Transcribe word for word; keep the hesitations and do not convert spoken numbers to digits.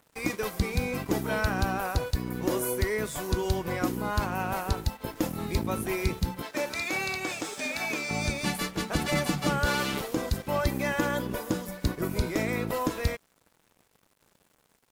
eu vim comprar. Você jurou me amar, vim fazer feliz. Às vezes quando foi anos eu me envolver.